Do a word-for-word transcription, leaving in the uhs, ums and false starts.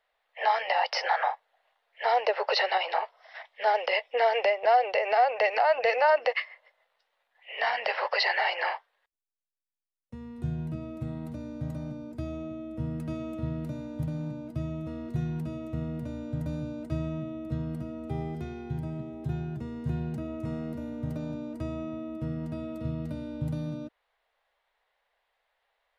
なんであいつなの？なんで僕じゃないの？なんでなんでなんでなんでなんでなんでなんで僕じゃないの？